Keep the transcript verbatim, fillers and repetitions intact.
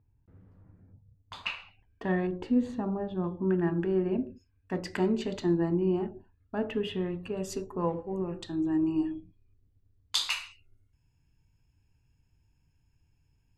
Tarehe tisa mwezi wa kumi na mbili katika nchi ya Tanzania watu husherehekea siku ya uhuru wa Tanzania.